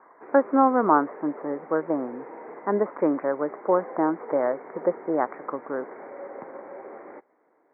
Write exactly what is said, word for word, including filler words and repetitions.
Personal remonstrances were vain, and the stranger was forced downstairs to the theatrical group.